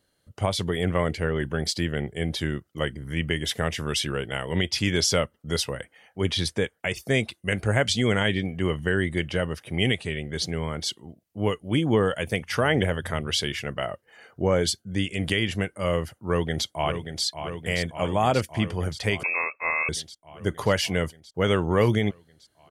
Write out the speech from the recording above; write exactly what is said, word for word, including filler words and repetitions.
possibly involuntarily bring Stephen into like the biggest controversy right now. Let me tee this up this way, which is that I think, and perhaps you and I didn't do a very good job of communicating this nuance. What we were, I think, trying to have a conversation about was the engagement of Rogan's audience. Rogan's, and Rogan's, a lot of people have taken the question of whether Rogan